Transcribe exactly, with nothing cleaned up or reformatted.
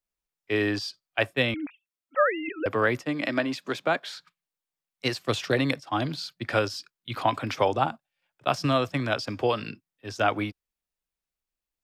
is, I think, very liberating in many respects. It's frustrating at times because you can't control that. But that's another thing that's important is that we